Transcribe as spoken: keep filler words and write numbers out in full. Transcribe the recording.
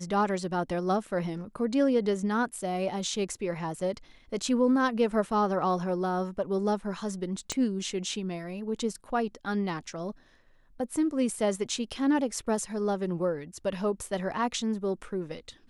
daughters about their love for him, Cordelia does not say, as Shakespeare has it, that she will not give her father all her love, but will love her husband too should she marry, which is quite unnatural, but simply says that she cannot express her love in words, but hopes that her actions will prove it.